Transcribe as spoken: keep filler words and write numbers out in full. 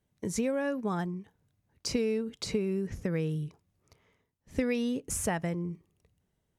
zero one two two three three seven